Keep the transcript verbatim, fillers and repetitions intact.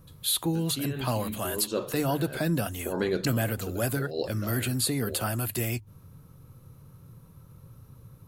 Schools and power plants, they all depend on you. No matter the weather, emergency, or time of day,